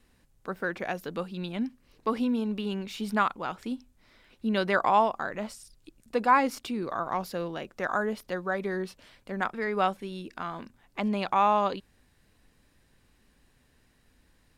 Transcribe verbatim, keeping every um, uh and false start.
referred to as the bohemian. Bohemian being she's not wealthy. You know, they're all artists. The guys, too, are also, like, they're artists, they're writers, they're not very wealthy, um, and they all...